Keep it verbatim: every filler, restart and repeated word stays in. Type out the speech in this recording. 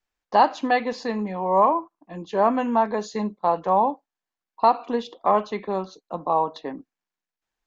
Dutch magazine Mirror and German magazine Pardon published articles about him.